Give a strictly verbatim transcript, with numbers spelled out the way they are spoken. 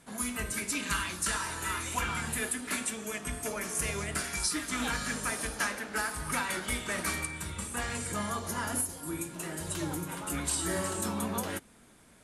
วินาทีที่หายใจวันหนึ่งเธอทุกคืนทุกวันที่โฟนเซเว่นฉันจะรักเธอไปจนตายจนรักใครไม่เป็นไม่ขอพลาดวินาทีที่ฉัน